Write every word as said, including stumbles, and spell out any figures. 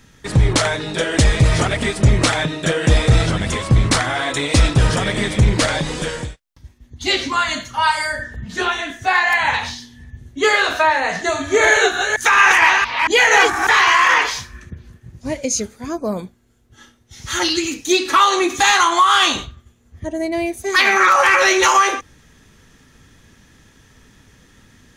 Me riding dirty, tryna catch me riding dirty, tryna catch me riding dirty, tryna catch me riding dirty. Kiss my entire giant fat ass! You're the fat ass! No, you're the fat ass! You're the fat ass! What is your problem? How do you keep calling me fat online? How do they know you're fat? I don't know, how do they know I'm